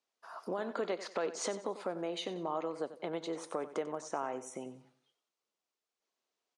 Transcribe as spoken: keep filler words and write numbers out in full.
One could exploit simple formation models of images for demosizing.